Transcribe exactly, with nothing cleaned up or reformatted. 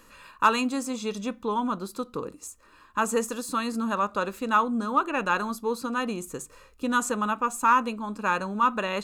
além de exigir diploma dos tutores. As restrições no relatório final não agradaram os bolsonaristas, que na semana passada encontraram uma brecha